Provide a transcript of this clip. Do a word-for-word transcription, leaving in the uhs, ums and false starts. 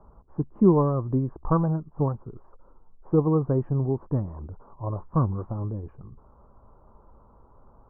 Secure of these permanent sources, civilization will stand on a firmer foundation.